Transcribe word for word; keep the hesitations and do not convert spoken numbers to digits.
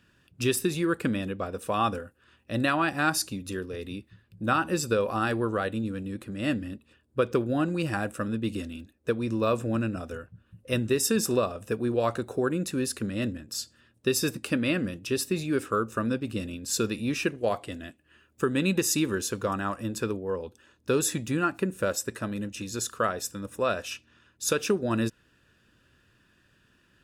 just as you were commanded by the Father. And now I ask you, dear lady, not as though I were writing you a new commandment, but the one we had from the beginning, that we love one another. And this is love, that we walk according to his commandments. This is the commandment, just as you have heard from the beginning, so that you should walk in it. For many deceivers have gone out into the world, those who do not confess the coming of Jesus Christ in the flesh. Such a one is